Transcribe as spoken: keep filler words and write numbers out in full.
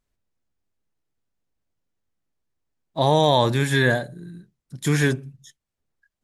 哦，就是就是